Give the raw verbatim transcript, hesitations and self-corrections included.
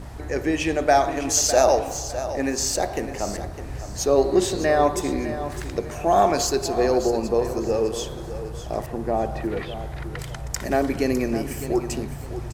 a vision about himself in his second coming. So listen now to the promise that's available in both of those uh, from God to us. And I'm beginning in the fourteenth